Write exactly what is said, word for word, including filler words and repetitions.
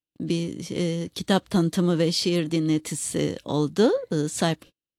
bir e, kitap tanıtımı ve şiir dinletisi oldu. E, Sarp